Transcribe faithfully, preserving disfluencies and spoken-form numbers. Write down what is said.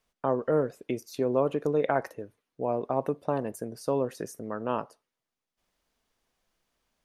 Our Earth is geologically active, while other planets in the solar system are not.